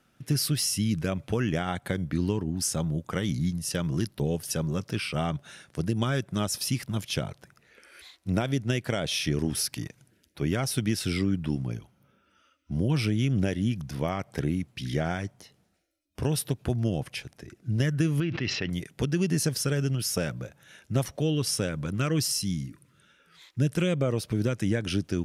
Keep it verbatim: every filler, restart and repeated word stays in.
сусідам, полякам, білорусам, українцям, литовцям, латишам. Вони мають нас всіх навчати. Навіть найкращі русські. То я собі сиджу і думаю, може їм на рік, два, три, п'ять просто помовчати, не дивитися, ні, подивитися всередину себе, навколо себе, на Росію. Не треба розповідати, як жити